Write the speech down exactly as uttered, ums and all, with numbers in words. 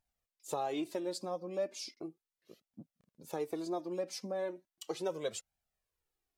Θα ήθελες να δουλέψουμε... Θα ήθελες να δουλέψουμε... Όχι να δουλέψουμε.